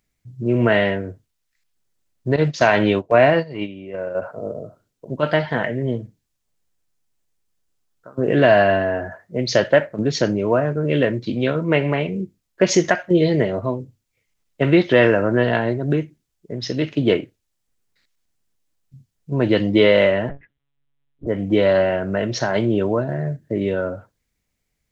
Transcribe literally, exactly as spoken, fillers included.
Nhưng mà nếu xài nhiều quá thì ờ, ờ, cũng có tác hại đó nha. Có nghĩa là em xài tab condition nhiều quá, có nghĩa là em chỉ nhớ mang máng cái syntax nó như thế nào không, em viết ra là bên a i nó biết em sẽ biết cái gì. Nhưng mà dần dà á, dần dà mà em xài nhiều quá thì ờ,